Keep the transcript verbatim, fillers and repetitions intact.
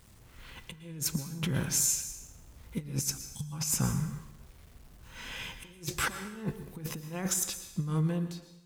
And it is wondrous. It is awesome. It is pregnant with the next moment